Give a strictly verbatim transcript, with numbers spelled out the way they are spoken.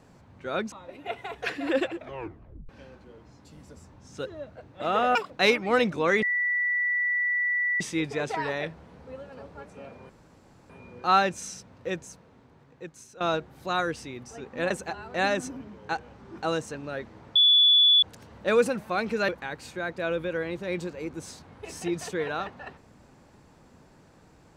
Drugs? No. Jesus. So, uh, I ate Morning Glory seeds yesterday. We live in a plateau. Uh, it's it's it's uh flower seeds. Like it has it has uh, listen, like it wasn't fun because I extract out of it or anything. I just ate the seeds straight up.